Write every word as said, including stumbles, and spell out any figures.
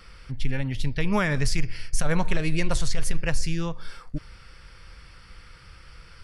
en Chile el año ochenta y nueve. Es decir, sabemos que la vivienda social siempre ha sido